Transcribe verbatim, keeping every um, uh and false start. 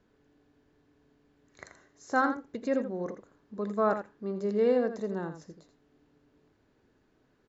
санкт петербург бульвар менделеева тринадцать